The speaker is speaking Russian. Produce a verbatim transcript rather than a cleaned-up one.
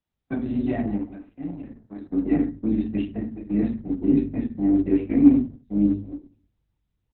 под влиянием отношения твой субъект будет встречать телесные действия с неудержимым смыслом.